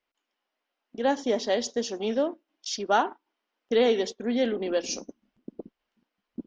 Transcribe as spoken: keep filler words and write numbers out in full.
Gracias a este sonido, Shiva crea y destruye el universo.